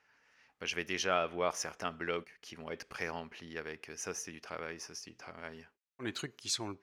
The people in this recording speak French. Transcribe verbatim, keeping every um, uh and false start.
bah, je vais déjà avoir certains blocs qui vont être pré-remplis avec, heu, ça c'est du travail, ça c'est du travail. Les trucs qui sont